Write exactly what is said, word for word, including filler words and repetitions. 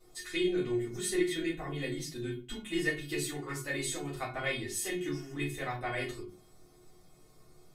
Screen, donc vous sélectionnez parmi la liste de toutes les applications installées sur votre appareil celle que vous voulez faire apparaître